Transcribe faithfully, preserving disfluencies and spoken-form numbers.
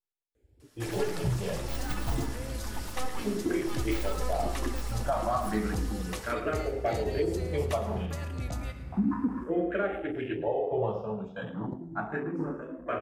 Un cavalo bem grande. O cara tá preocupado com esse e o patrão. Um craque de futebol, formação no exterior, até mesmo até